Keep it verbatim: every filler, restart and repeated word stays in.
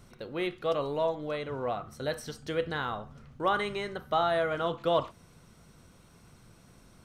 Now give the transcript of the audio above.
that we've got a long way to run. So let's just do it now. Running in the fire and oh god.